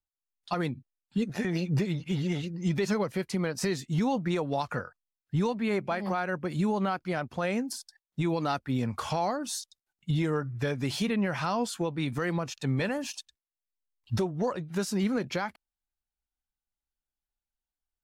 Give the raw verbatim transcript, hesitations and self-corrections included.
I mean, you, you, you, they talk about fifteen minute cities. You will be a walker. You will be a bike mm-hmm. rider, but you will not be on planes. You will not be in cars. Your the, the heat in your house will be very much diminished. The world, listen, even the jack